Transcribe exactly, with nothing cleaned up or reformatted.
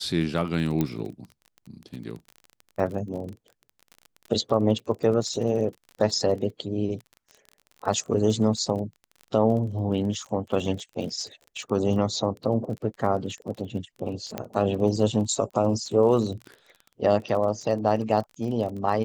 você já ganhou o jogo, entendeu? É verdade. Principalmente porque você percebe que as coisas não são tão ruins quanto a gente pensa. As coisas não são tão complicadas quanto a gente pensa. Às vezes a gente só tá ansioso e aquela ansiedade gatilha mais